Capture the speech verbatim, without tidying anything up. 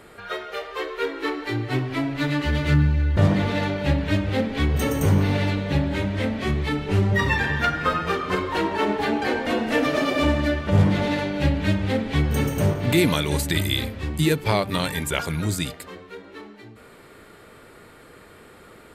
gemalos punkt de, Ihr Partner in Sachen Musik.